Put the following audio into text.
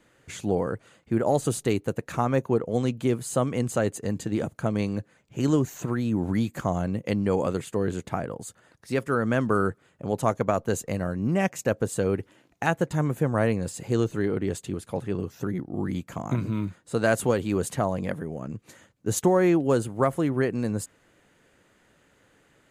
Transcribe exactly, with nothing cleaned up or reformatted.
lore. He would also state that the comic would only give some insights into the upcoming Halo three recon and no other stories or titles. Because you have to remember, and we'll talk about this in our next episode, at the time of him writing this, Halo three O D S T was called Halo three Recon. Mm-hmm. So that's what he was telling everyone. The story was roughly written in the